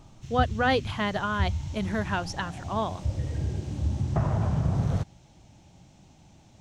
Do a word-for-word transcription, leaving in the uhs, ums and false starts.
What right had I in her house after all?